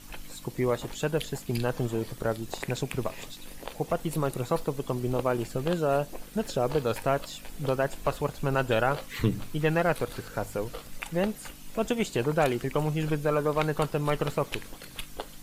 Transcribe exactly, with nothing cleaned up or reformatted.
skupiła się przede wszystkim na tym, żeby poprawić naszą prywatność. Chłopaki z Microsoftu wykombinowali sobie, że no trzeba by dostać, dodać password managera i generator tych haseł. Więc oczywiście dodali, tylko musisz być zalogowany kontem Microsoftu.